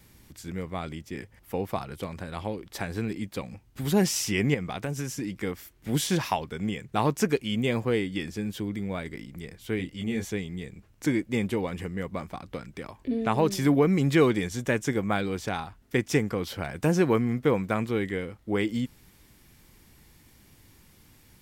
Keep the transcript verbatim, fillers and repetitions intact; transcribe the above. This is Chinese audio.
只是没有办法理解佛法的状态，然后产生了一种不算邪念吧，但是是一个不是好的念，然后这个一念会衍生出另外一个一念，所以一念生一念，这个念就完全没有办法断掉、嗯、然后其实文明就有点是在这个脉络下被建构出来，但是文明被我们当作一个唯一